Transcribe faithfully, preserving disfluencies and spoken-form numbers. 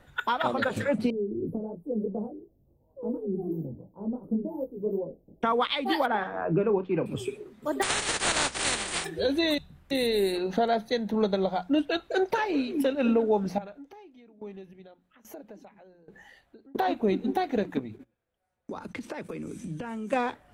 أما كنت شعرتي ثلاثين ببهاي أما إني أما كنت أقول شو عادي ولا قالوا تيلو مسلم زي فلسطين تولد لها انتاي سللو مسارة انتاي غير وين زبينا عشرة ساعة انتاي كوين انتاي كركبي وكستاي كوين دانغا